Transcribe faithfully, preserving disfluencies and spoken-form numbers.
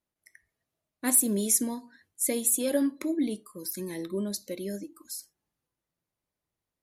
Asimismo, se hicieron públicos en algunos periódicos.